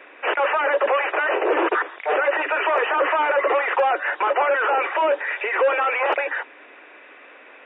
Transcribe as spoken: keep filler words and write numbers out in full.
Shots fired at the police station. thirty-six four, shots fired at the police squad. My partner's on foot. He's going down the alley.